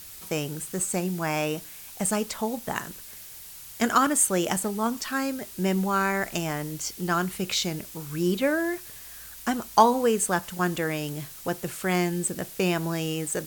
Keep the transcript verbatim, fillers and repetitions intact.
things the same way as I told them. And honestly, as a longtime memoir and nonfiction reader, I'm always left wondering what the friends and the families and